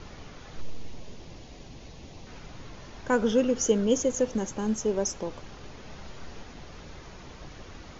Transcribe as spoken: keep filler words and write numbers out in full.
как жили в семь месяцев на станции восток.